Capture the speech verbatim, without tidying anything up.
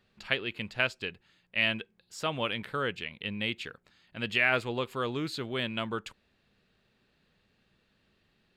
tightly contested, and somewhat encouraging in nature. And the Jazz will look for elusive win number